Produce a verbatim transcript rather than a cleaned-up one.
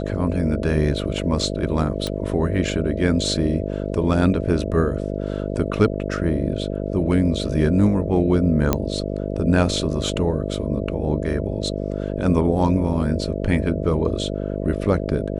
counting the days which must elapse before he should again see the land of his birth, the clipped trees, the wings of the innumerable windmills, the nests of the storks on the tall gables, and the long lines of painted villas reflected